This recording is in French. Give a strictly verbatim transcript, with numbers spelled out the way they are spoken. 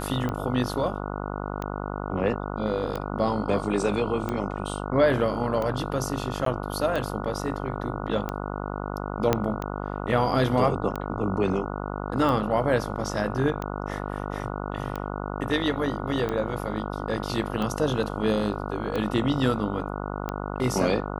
fille du premier soir. Ouais. Euh, bah, on- Bah, vous les avez revus en plus. Ouais, je leur- on leur a dit passer chez Charles, tout ça. Elles sont passées, truc, tout. Bien. Dans le bon. Et en- et je me Dans, rappelle. dans, dans le bueno. Non, je me rappelle, elles sont passées à deux. Et t'as vu, moi, il moi, il y avait la meuf avec qui, à qui j'ai pris l'insta, je la trouvais. euh, Elle était mignonne en mode. Et ça, Ouais.